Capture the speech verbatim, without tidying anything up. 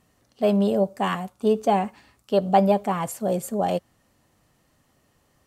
เลยมีโอกาสที่จะเก็บบรรยากาศสวยๆ